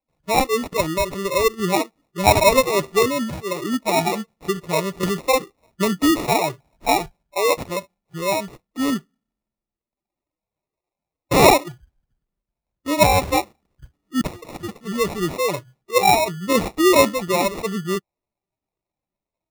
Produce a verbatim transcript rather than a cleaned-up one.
Faren ønsker en mand, som vil adlyde ham. Jeg har allerede fundet eller udtaget ham til konge for sit folk. Men Israel har overtrådt Herrens Gud. Det var altså i de her situationer. Det er, hvis du ikke vil gøre det, så vil du